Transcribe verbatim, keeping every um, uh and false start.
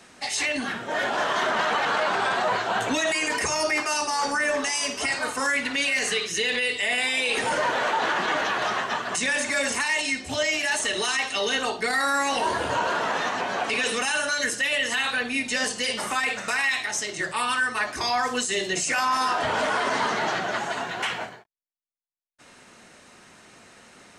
Action! Wouldn't even call me by my real name, kept referring to me as Exhibit A. Judge goes, how do you plead? I said, like a little girl. He goes, what I don't understand is how come you just didn't fight back? I said, Your Honor, my car was in the shop.